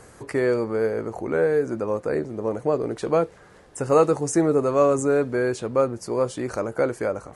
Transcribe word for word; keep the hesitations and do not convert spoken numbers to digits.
בוקר וכולי, זה דבר טעים, זה דבר נחמד, עונג שבת. צריך לדעת איך עושים את הדבר הזה בשבת בצורה שהיא חלקה לפי ההלכה.